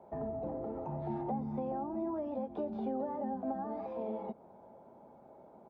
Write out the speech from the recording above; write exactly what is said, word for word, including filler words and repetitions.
That's the only way to get you out of my head.